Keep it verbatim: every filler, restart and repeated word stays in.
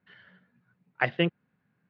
I think